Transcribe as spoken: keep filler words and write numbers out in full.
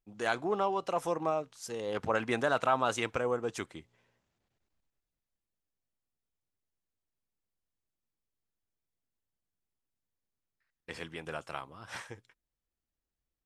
De alguna u otra forma, se- por el bien de la trama, siempre vuelve Chucky. Es el bien de la trama.